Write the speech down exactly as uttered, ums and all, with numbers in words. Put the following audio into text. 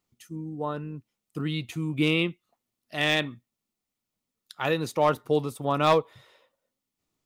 two one, three two game. And I think the Stars pulled this one out.